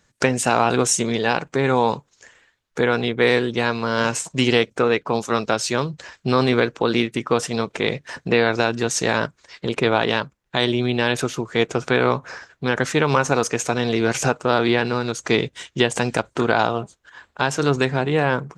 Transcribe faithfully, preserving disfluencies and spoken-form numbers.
Pensaba algo similar, pero, pero a nivel ya más directo de confrontación, no a nivel político, sino que de verdad yo sea el que vaya a eliminar esos sujetos, pero me refiero más a los que están en libertad todavía, no en los que ya están capturados. A eso los dejaría